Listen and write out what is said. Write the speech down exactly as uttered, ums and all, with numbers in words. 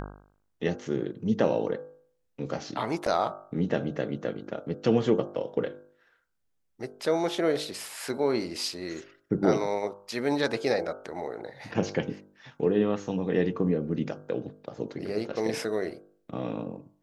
やつ見たわ、俺。昔。あ、見た見た見た見た見た。めっちゃ面白かったわ、これ。めっちゃ面白いし、すごいし、すごい。あの、自分じゃできないなって思うよね。確かに。俺はそのやり込みは無理だって思った、その時は。やり込みすごい。うん。